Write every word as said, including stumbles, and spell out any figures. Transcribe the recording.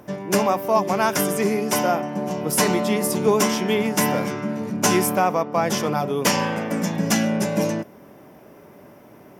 numa forma narcisista. Você me disse otimista que estava apaixonado.